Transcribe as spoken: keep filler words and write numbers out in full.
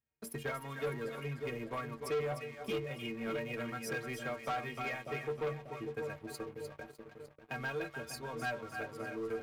Azt is elmondja, hogy az olimpiai bajnok célja két egyéni aranyérem megszerzése a párizsi játékokon kétezer-huszonötben. Emellett lesz szó a Melbourne-ben zajló